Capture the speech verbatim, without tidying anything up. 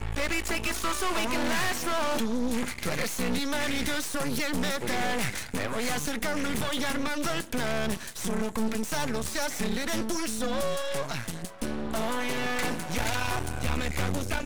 Baby, take it slow so we can last long. Tú, tú eres el imán y yo soy el metal. Me voy acercando y voy armando el plan. Solo con pensarlo se acelera el pulso. Oh yeah, ya, ya me está gustando.